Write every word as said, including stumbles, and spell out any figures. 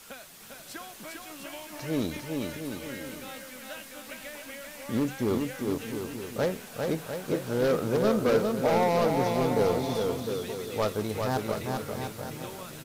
three, three, three. YouTube, YouTube, right? Right? It, it re remembers all these windows, what really happened.